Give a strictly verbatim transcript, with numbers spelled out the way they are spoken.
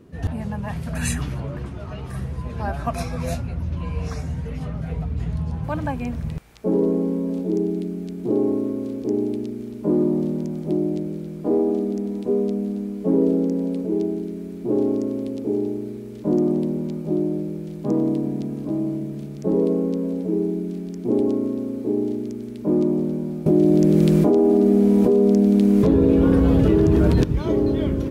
I den där personen. One bag.